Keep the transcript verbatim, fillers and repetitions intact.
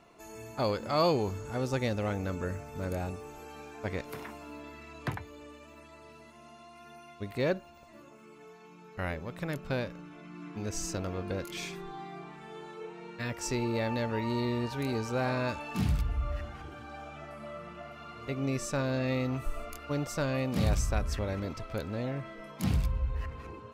Oh, oh, I was looking at the wrong number. My bad. Fuck it. We good? Alright, what can I put in this son of a bitch? Axie, I've never used. We use that. Igni sign. Wind sign. Yes, that's what I meant to put in there.